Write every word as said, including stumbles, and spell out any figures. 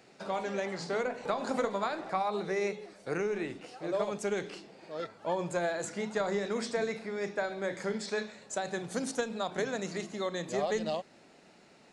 Gar nicht länger stören. Danke für den Moment, Karl W. Röhrig. Willkommen zurück. Und äh, es gibt ja hier eine Ausstellung mit dem Künstler seit dem fünfzehnten April, wenn ich richtig orientiert ja, bin. Genau.